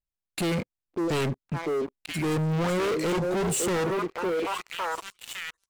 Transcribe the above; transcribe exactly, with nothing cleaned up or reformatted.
que te, te mueve el cursor